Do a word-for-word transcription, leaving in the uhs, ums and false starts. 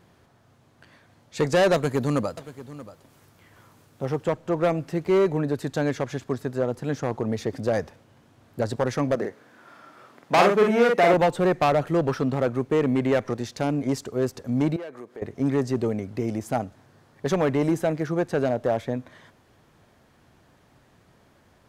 শেখ জায়েদ আপনাকে ধন্যবাদ। আপনাকে ধন্যবাদ। দর্শক, চট্টগ্রাম থেকে ঘূর্ণিঝড় চিত্রাঙ্গের সবশেষ পরিস্থিতি জানাচ্ছিলেন সহকর্মী শেখ জায়েদ। যাচ্ছি পরের সংবাদে। বারো পেরিয়ে তেরো বছরে পা রাখল বসুন্ধরা গ্রুপের মিডিয়া প্রতিষ্ঠান ইস্ট ওয়েস্ট মিডিয়া গ্রুপের ইংরেজি দৈনিক ডেইলি সান। এ সময় ডেইলি সানকে শুভেচ্ছা জানাতে আসেন